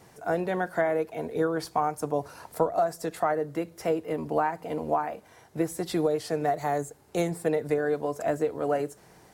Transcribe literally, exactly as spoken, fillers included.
undemocratic and irresponsible for us to try to dictate in black and white this situation that has infinite variables as it relates